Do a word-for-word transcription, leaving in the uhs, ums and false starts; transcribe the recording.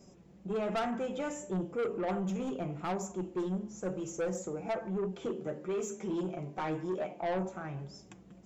The advantages include laundry and housekeeping services to help you keep the place clean and tidy at all times.